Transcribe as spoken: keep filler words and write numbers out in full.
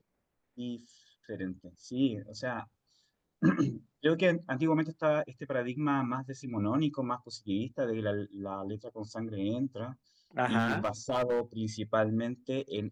Diferente, sí, o sea, creo que antiguamente estaba este paradigma más decimonónico, más positivista, de que la, la letra con sangre entra, y Ajá, basado principalmente en